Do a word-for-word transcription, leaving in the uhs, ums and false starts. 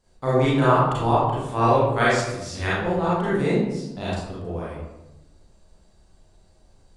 Are we not taught to follow Christ's example, Doctor Vince? Asked the boy.